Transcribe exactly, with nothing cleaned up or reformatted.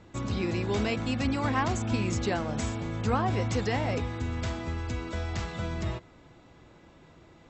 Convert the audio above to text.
Beauty will make even your house keys jealous. Drive it today.